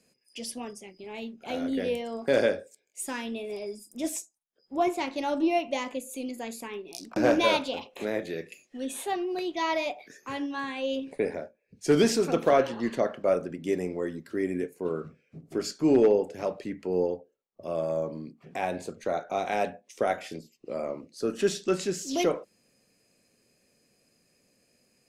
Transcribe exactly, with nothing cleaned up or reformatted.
Just one second. I, I uh, need okay. to sign in as... Just one second. I'll be right back as soon as I sign in. Magic. Magic. We suddenly got it on my... Yeah. So this is profile. The project you talked about at the beginning where you created it for, for school to help people um, add and subtract, uh, add fractions. Um, so just let's just but, show...